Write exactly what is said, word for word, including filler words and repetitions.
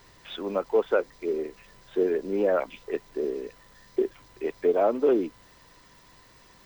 una cosa que se venía este, esperando y